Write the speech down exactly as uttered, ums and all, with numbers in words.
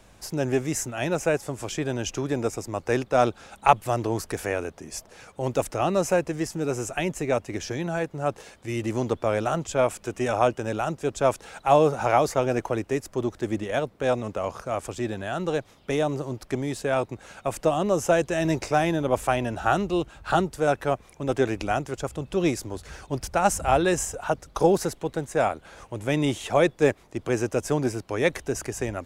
Denn wir wissen einerseits von verschiedenen Studien, dass das Martelltal abwanderungsgefährdet ist. Und auf der anderen Seite wissen wir, dass es einzigartige Schönheiten hat, wie die wunderbare Landschaft, die erhaltene Landwirtschaft, auch herausragende Qualitätsprodukte wie die Erdbeeren und auch äh, verschiedene andere Beeren- und Gemüsearten. Auf der anderen Seite einen kleinen, aber feinen Handel, Handwerker und natürlich die Landwirtschaft und Tourismus. Und das alles hat großes Potenzial. Und wenn ich heute die Präsentation dieses Projektes gesehen habe,